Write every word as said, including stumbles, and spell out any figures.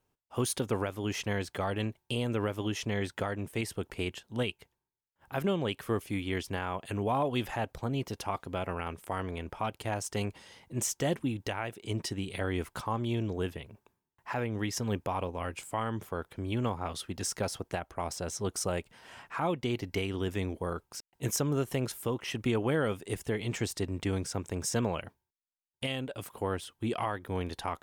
host of the Revolutionaries Garden and the Revolutionaries Garden Facebook page, Lake. I've known Lake for a few years now, and while we've had plenty to talk about around farming and podcasting, instead we dive into the area of commune living. Having recently bought a large farm for a communal house, we discuss what that process looks like, how day-to-day living works, and some of the things folks should be aware of if they're interested in doing something similar. And, of course, we are going to talk